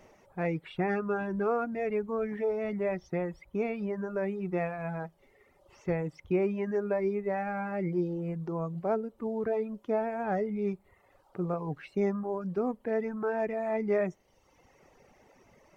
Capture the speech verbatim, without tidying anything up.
Aikščiamano mergužėlė, seskėjin laive, seskėjin laivelį, duok baltų rankelį, plauksim mudu per mareles.